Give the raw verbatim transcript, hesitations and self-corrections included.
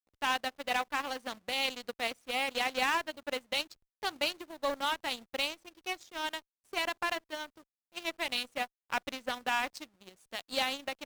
deputada federal Carla Zambelli, do P S L, aliada do presidente, também divulgou nota à imprensa em que questiona se era para tanto em referência à prisão da ativista. E ainda aqui